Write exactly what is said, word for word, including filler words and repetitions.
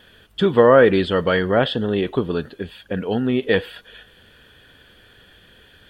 Two varieties are birationally equivalent if and only if